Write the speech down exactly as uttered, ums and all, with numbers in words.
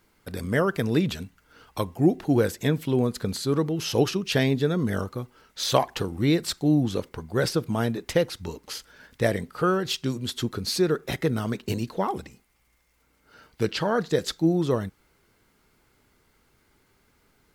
The American Legion, a group who has influenced considerable social change in America, sought to rid schools of progressive-minded textbooks that encourage students to consider economic inequality. The charge that schools are